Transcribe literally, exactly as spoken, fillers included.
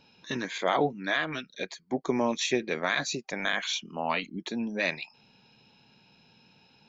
In frou namen it bûkemantsje de woansdeitenachts mei út in wenning.